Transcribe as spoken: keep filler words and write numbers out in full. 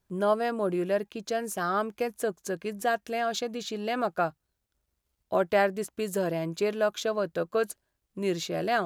नवें modular kitchen सामकें चकचकीत जातलें अशें दिशिल्लें म्हाका. ओट्यार दिसपी झऱ्यांचेर लक्ष वतकच निरशेलें हांव.